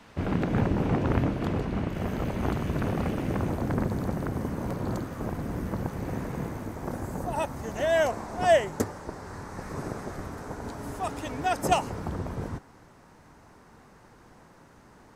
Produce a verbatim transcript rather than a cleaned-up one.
Fucking hell, hey! Fucking nutter!